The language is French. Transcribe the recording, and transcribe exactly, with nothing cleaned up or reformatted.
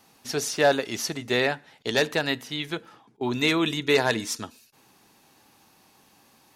sociale et solidaire est l'alternative au néolibéralisme.